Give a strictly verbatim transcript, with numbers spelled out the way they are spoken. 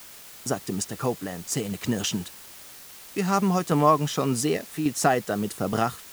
sagte Mister Copeland zähneknirschend. »Wir haben heute Morgen schon sehr viel Zeit damit verbracht,